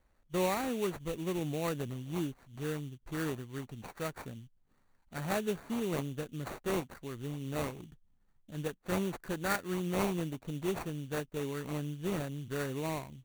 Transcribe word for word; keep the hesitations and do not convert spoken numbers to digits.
Though I was but little more than a youth during the period of Reconstruction, I had the feeling that mistakes were being made, and that things could not remain in the condition that they were in then very long.